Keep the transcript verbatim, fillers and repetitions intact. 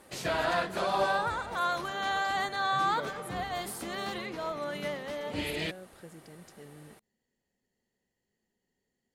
Präsidentin